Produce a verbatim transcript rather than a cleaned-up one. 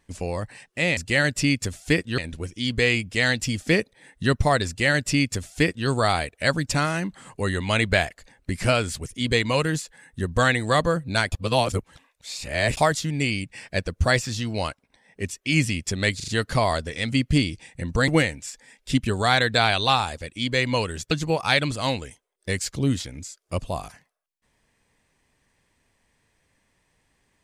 for and guaranteed to fit your end. With eBay Guarantee Fit, your part is guaranteed to fit your ride every time or your money back. Because with eBay Motors, you're burning rubber, not but also parts you need at the prices you want. It's easy to make your car the M V P and bring wins. Keep your ride or die alive at eBay Motors. Eligible items only. Exclusions apply.